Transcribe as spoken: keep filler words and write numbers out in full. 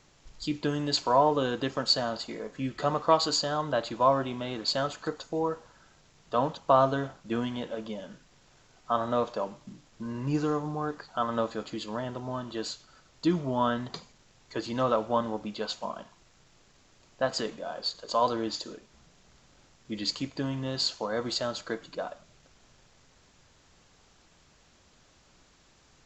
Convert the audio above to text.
Keep doing this for all the different sounds here. If you come across a sound that you've already made a sound script for, don't bother doing it again. I don't know if they'll neither of them work. I don't know if you'll choose a random one. Just do one, because you know that one will be just fine. That's it, guys. That's all there is to it. You just keep doing this for every sound script you got.